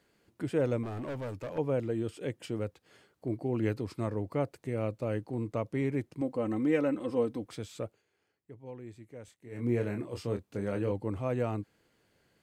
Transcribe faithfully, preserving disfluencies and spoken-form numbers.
kyselemään ovelta ovelle, jos eksyvät, kun kuljetusnaru katkeaa tai kuntapiirit mukana mielenosoituksessa ja poliisi käskee mielenosoittajajoukon hajaan.